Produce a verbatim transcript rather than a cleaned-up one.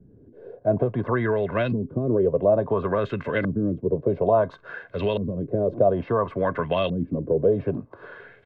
And fifty-three-year-old Randall Connery of Atlantic was arrested for interference with official acts, as well as on a Cass County Sheriff's warrant for violation of probation.